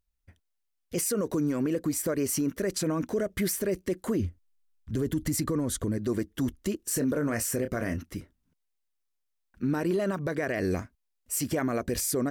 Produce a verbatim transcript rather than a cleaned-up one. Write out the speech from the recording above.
E sono cognomi le cui storie si intrecciano ancora più strette qui, dove tutti si conoscono e dove tutti sembrano essere parenti. Marilena Bagarella si chiama la persona